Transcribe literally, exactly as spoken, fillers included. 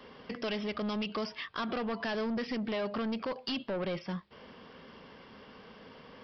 sectores económicos han provocado un desempleo crónico y pobreza.